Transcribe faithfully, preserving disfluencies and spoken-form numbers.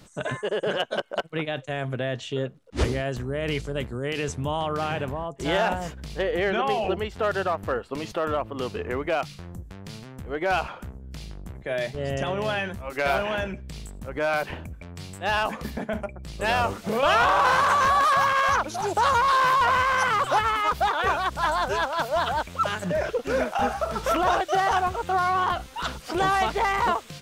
Nobody got time for that shit. Are you guys ready for the greatest mall ride of all time? Yes. Here, here no. let me let me start it off first. Let me start it off a little bit. Here we go. Here we go. Okay. Yeah. Tell me when. Oh god. Tell me when. Oh god. Now. Now. Slow it down. I'm gonna throw up. Slow it down.